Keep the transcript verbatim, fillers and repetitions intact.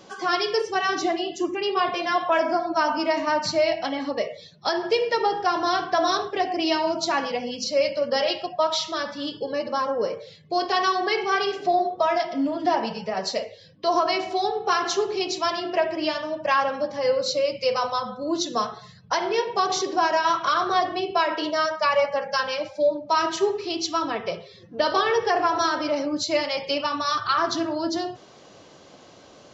સ્થાનિક સ્વરાજ્યની ચૂંટણી માટેના પડઘમ વાગી રહ્યા છે અને હવે અંતિમ તબક્કામાં તમામ પ્રક્રિયાઓ ચાલી રહી છે તો દરેક પક્ષમાંથી ઉમેદવારોએ પોતાના ઉમેદવારી ફોર્મ પણ નોંધાવી દીધા છે તો હવે ફોર્મ પાછું ખેંચવાની પ્રક્રિયાનો પ્રારંભ થયો છે તેવામાં ભુજમાં અન્ય પક્ષ દ્વારા આમ આદમી પાર્ટીના કાર્યકર્તાને ફોર્મ પાછું ખેંચવા માટે દબાણ કરવામાં આવી રહ્યું છે અને તેવામાં આજ રોજ